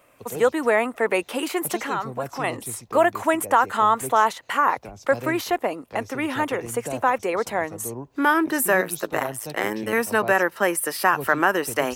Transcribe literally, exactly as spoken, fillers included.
you'll be wearing for vacations to come with Quince. Go to quince.com slash pack for free shipping and three hundred sixty-five day returns. Mom deserves the best, and there's no better place to shop for Mother's Day